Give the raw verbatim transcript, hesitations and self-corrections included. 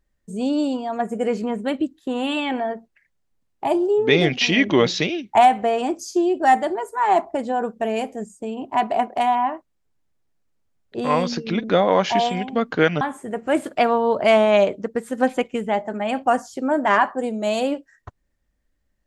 umas igrejinhas bem pequenas. É Bem lindo antigo, também. assim? É bem antigo, é da mesma época de Ouro Preto, assim. É, é, é. Nossa, que E legal, eu acho isso muito bacana. nossa, depois eu, é, depois se você quiser também, eu posso te mandar por e-mail